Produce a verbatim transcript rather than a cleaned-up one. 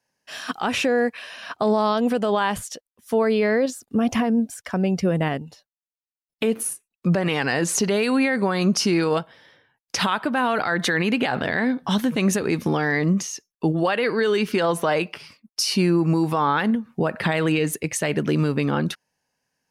usher along for the last four years, my time's coming to an end. It's bananas. Today we are going to talk about our journey together, all the things that we've learned, what it really feels like to move on, what Kylie is excitedly moving on to.